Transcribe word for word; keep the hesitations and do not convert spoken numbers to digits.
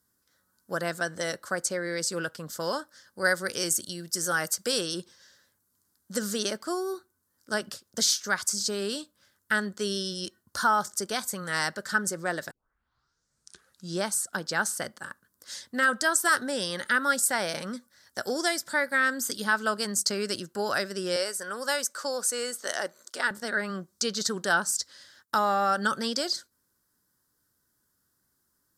whatever the criteria is you're looking for, wherever it is that you desire to be, the vehicle, like the strategy and the path to getting there becomes irrelevant. Yes, I just said that. Now, does that mean, am I saying that all those programs that you have logins to that you've bought over the years and all those courses that are gathering digital dust are not needed?